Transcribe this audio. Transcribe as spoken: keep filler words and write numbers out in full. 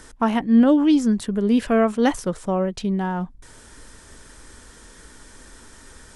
I had no reason to believe her of less authority now.